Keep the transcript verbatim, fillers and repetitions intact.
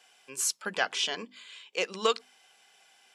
production. It looked